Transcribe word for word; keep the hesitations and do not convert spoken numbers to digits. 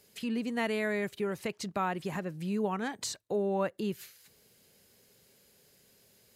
if you live in that area, if you're affected by it, if you have a view on it, or if